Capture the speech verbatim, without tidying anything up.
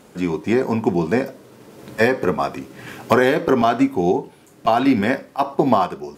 जी होती है उनको बोलते हैं अप्रमादी, और अप्रमादी को पाली में अपमाद बोलते हैं।